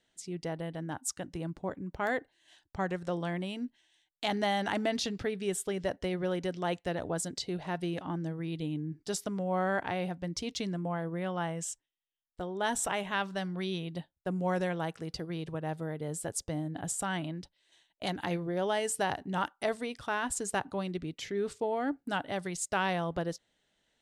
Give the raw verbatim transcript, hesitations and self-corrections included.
You did it, and that's the important part, part of the learning. And then I mentioned previously that they really did like that it wasn't too heavy on the reading. Just the more I have been teaching, the more I realize the less I have them read, the more they're likely to read whatever it is that's been assigned. And I realize that not every class is that going to be true for, not every style, but it's